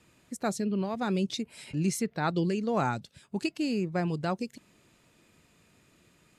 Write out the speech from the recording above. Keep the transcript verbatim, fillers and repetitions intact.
está sendo novamente licitado ou leiloado. O que, que vai mudar? O que, que